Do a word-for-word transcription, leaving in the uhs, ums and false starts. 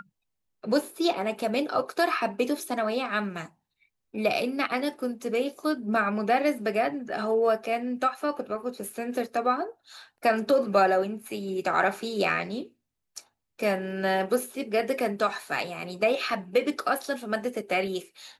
بصي انا كمان اكتر حبيته في ثانويه عامه، لان انا كنت باخد مع مدرس بجد، هو كان تحفه. كنت باخد في السنتر طبعا، كان طلبه لو انتي تعرفيه يعني. كان بصي بجد كان تحفه، يعني ده يحببك اصلا في ماده التاريخ.